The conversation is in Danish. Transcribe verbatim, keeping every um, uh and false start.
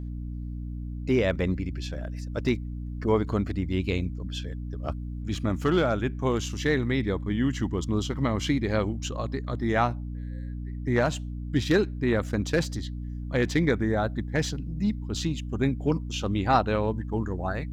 Det er vanvittigt besværligt, og det gjorde vi kun, fordi vi ikke anede, hvor besværligt det var. Hvis man følger lidt på sociale medier og på YouTube og sådan noget, så kan man jo se det her hus, og det, og det er det er specielt, det er fantastisk, og jeg tænker, det er det passer lige præcis på den grund, som I har deroppe i Coldwater, ikke?